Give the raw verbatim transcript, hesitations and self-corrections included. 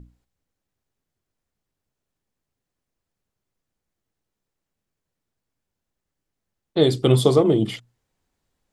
É, esperançosamente.